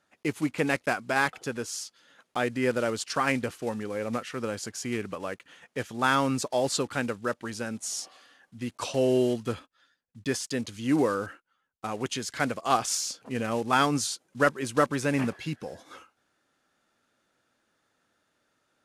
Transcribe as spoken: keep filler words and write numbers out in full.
if we connect that back to this idea that I was trying to formulate, I'm not sure that I succeeded, but like if Lowndes also kind of represents the cold, distant viewer, uh, which is kind of us, you know, Lowndes rep- is representing the people.